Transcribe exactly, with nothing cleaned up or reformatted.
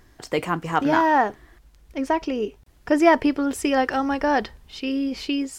they can't be having yeah, that. Yeah, exactly. Because, yeah, people see like, oh my god, she she's